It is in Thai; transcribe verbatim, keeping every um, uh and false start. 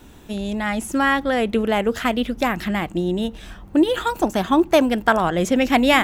นี่ nice มากเลยดูแลลูกค้าดีทุกอย่างขนาดนี้นี่วันนี้ห้องสงสัยห้องเต็มกันตลอดเลยใช่ไหมคะเนี่ย